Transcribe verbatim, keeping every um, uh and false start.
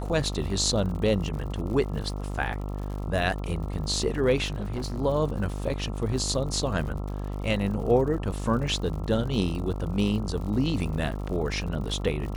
requested his son Benjamin to witness the fact that, in consideration of his love and affection for his son Simon, and in order to furnish the donee with the means of leaving that portion of the state of